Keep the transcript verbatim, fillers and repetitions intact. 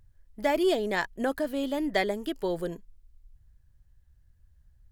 దఱియైన నొకవేళఁ దలఁగి పోవున్